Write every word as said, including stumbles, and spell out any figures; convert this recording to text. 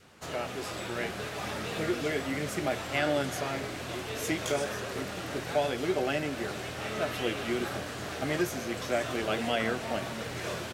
Scott, this is great. Look at, look at, you can see my panel inside, seat belts, the quality. Look at the landing gear. It's absolutely beautiful. I mean, this is exactly like my airplane.